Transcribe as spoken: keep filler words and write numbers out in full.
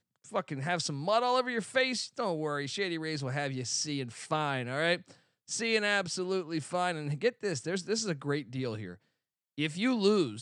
fucking have some mud all over your face, don't worry. Shady Rays will have you seeing fine, all right? Seeing absolutely fine. And get this, there's this is a great deal here. If you lose